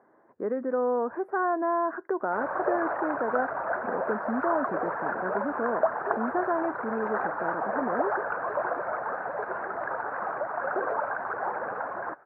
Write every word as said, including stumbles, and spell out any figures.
예를 들어 회사나 학교가 차별 피해자가 어떤 진정을 제기했다라고 해서 인사상의 불이익을 줬다라고 하면